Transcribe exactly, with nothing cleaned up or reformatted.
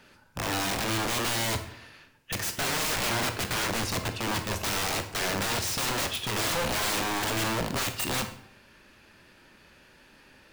Uh, we want to expand and look at all these opportunities that are out there. There's so much to learn. Um, I mean, like, you know,